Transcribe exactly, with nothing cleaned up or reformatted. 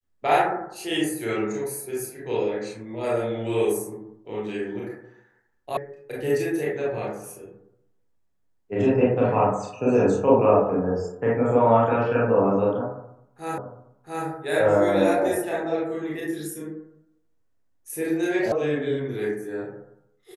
Ben şey istiyorum çok spesifik olarak şimdi madem buradasın onca yıllık. Gece tekne partisi. Gece tekne partisi çözeriz. Çok rahat çözeriz. Teknesi olan arkadaşlarım da var zaten. Ha ha yani şöyle herkes Ee, kendi alkolünü getirsin. Serinlemek atlayabilirim direkt ya.